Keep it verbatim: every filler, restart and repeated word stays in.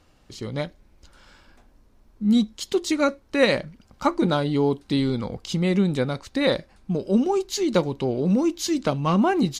ですよね。日記と違って書く内容っていうのを決めるんじゃなくて、もう思いついたことを思いついたままに